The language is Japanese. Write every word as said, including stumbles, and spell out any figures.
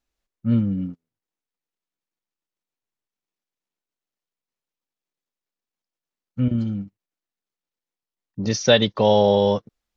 うん。うん。実際にこう、